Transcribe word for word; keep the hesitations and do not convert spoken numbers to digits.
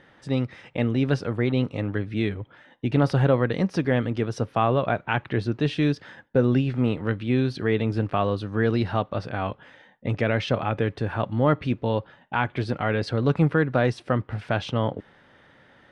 and leave us a rating and review. You can also head over to Instagram and give us a follow at Actors with Issues. Believe me, reviews, ratings, and follows really help us out and get our show out there to help more people, actors and artists who are looking for advice from professional